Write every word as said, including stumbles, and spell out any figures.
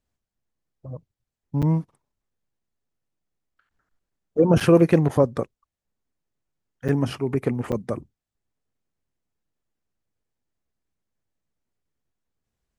مم. ايه مشروبك المفضل؟ ايه مشروبك المفضل؟